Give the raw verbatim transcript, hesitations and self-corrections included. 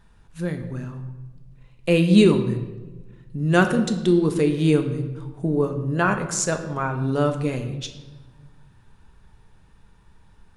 Very well. A yeoman. Nothing to do with a yeoman who will not accept my love gauge.